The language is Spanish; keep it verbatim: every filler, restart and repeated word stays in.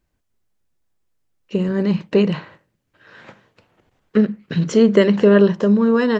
Quedó en espera. Sí, tenés que verla, está muy buena.